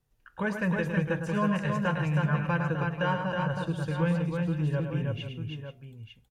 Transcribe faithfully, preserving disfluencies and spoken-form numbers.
Questa interpretazione è stata in gran parte adottata da susseguenti studi rabbinici.